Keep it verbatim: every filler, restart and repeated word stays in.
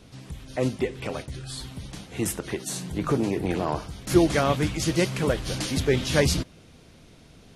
and debt collectors. Here's the pits. You couldn't get any lower. Phil Garvey is a debt collector. He's been chasing